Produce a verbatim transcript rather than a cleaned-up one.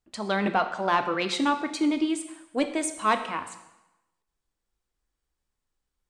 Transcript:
to learn about collaboration opportunities with this podcast.